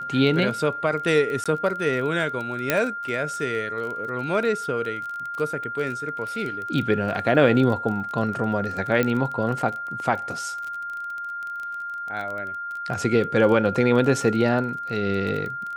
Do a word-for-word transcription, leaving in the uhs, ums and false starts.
tiene... Pero sos parte, sos parte de una comunidad que hace rumores sobre cosas que pueden ser posibles. Y pero acá no venimos con, con rumores, acá venimos con fac- factos. Ah, bueno. Así que, pero bueno, técnicamente serían eh,